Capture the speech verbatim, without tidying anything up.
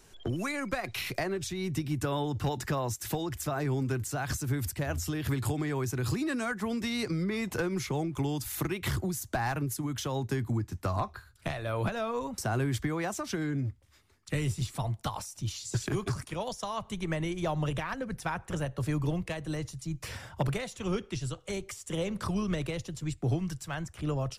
We're back! Energy Digital Podcast, Folge zweihundertsechsundfünfzig. Herzlich willkommen in unserer kleinen Nerdrunde mit dem Jean-Claude Frick aus Bern zugeschaltet. Guten Tag. Hallo, hallo. Salut, ist bei euch auch so schön? Hey, es ist fantastisch. Es ist wirklich grossartig. Ich meine, ich jammere gerne über das Wetter. Es hat auch viel Grund gegeben in der letzten Zeit. Aber gestern und heute ist es so extrem cool. Wir haben gestern zum Beispiel hundertzwanzig Kilowatt